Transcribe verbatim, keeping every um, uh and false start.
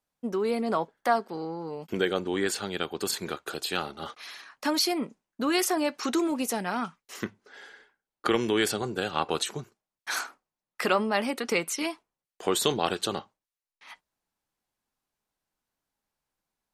노예는 없다고. 내가 노예상이라고도 생각하지 않아. 당신 노예상의 부두목이잖아. 그럼 노예상은 내 아버지군. 그런 말 해도 되지? 벌써 말했잖아.